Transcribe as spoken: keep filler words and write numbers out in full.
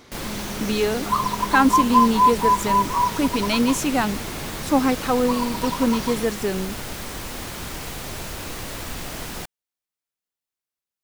बियो काउन्सिलिंनि गेजेरजों फैफिननायनि सिगां सहायथावै दुखुनि गेजेरजों